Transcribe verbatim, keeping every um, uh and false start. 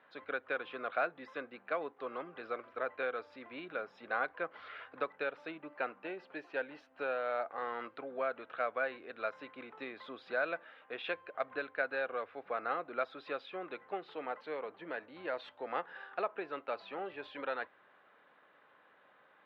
Secrétaire général du syndicat autonome des administrateurs civils, S I N A C, Dr Seydou Kanté, spécialiste en droit de travail et de la sécurité sociale, et Cheikh Abdelkader Fofana de l'association des consommateurs du Mali, ASCOMA, à la présentation. Je suis Mrana.